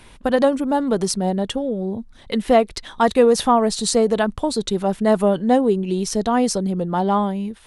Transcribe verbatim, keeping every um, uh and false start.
But I don't remember this man at all. In fact, I'd go as far as to say that I'm positive I've never knowingly set eyes on him in my life.